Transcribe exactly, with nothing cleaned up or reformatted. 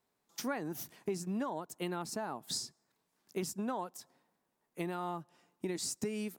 strength is not in ourselves. It's not in our, you know, Steve